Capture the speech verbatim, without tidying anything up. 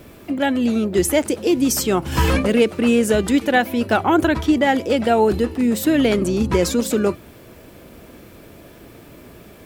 Grande ligne de cette édition. Reprise du trafic entre Kidal et Gao depuis ce lundi. Des sources locales